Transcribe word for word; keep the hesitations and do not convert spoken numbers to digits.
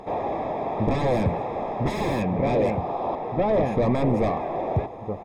Brian, Brian, Brian, Brian, Brian. Menza.